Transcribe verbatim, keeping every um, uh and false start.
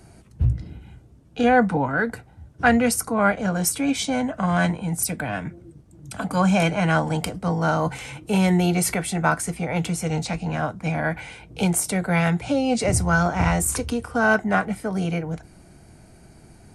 Airborg underscore illustration on Instagram. I'll go ahead and I'll link it below in the description box if you're interested in checking out their Instagram page, as well as Sticky Club, not affiliated with